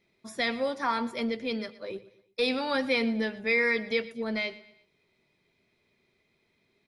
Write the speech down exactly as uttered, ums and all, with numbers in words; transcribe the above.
several times independently, even within the Veridiplanetics.